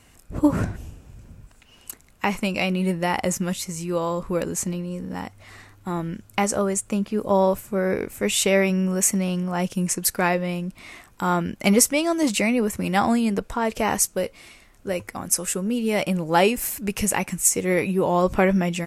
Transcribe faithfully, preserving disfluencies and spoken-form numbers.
Whew. I think I needed that as much as you all who are listening needed that. Um, as always, thank you all for, for sharing, listening, liking, subscribing, um, and just being on this journey with me, not only in the podcast, but like on social media, in life, because I consider you all a part of my journey.